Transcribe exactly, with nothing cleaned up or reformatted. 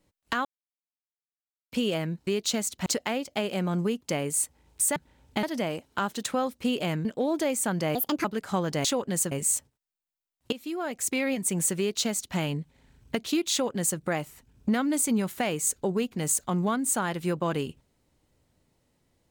hour p m via chest pain to eight a m on weekdays, Saturday after twelve p m and all day Sundays and public holiday shortness of days. If you are experiencing severe chest pain, acute shortness of breath, numbness in your face or weakness on one side of your body,